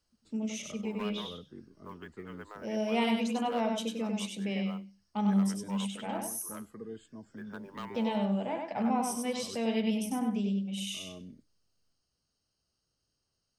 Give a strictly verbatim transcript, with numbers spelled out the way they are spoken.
Tutmuş gibi bir e, yani vicdan azabı çekiyormuş gibi anlatılmış biraz genel olarak ama aslında işte öyle bir insan değilmiş.